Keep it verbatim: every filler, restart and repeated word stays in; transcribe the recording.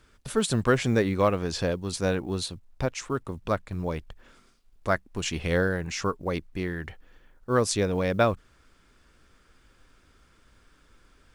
The first impression that you got of his head was that it was a patchwork of black and white, black bushy hair and short white beard, or else the other way about.